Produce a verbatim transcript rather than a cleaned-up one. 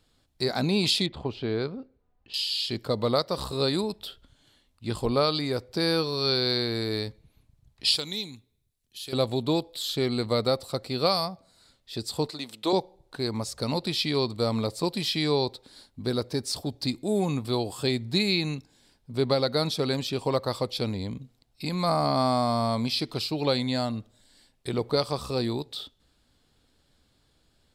אני אישית חושב שקבלת אחריות יכולה לייתר שנים של עבודות של ועדת חקירה שצריכות לבדוק מסקנות אישיות והמלצות אישיות ולתת זכות טיעון ועורכי דין ובלגן שלם שיכול לקחת שנים. אם מי שקשור לעניין לוקח אחריות,